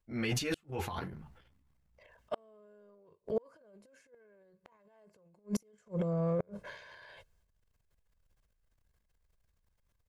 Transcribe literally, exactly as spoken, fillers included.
没接触过法语吗？呃，我可能就是大概总共接触了